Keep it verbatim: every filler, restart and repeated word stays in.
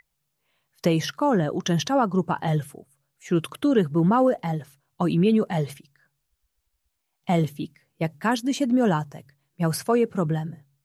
W tej szkole uczęszczała grupa elfów, wśród których był mały elf o imieniu Elfik. Elfik, jak każdy siedmiolatek, miał swoje problemy.